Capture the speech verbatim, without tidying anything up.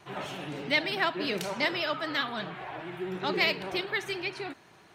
Let me help you. Let me open that one. Okay, Team Christine, get you a